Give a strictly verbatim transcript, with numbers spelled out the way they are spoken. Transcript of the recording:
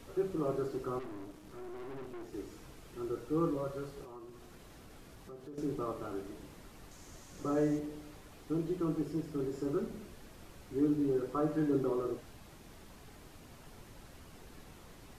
fifth largest economy on a nominal basis and the third largest on purchasing power parity. By twenty twenty-six twenty-seven, we will be a five trillion dollars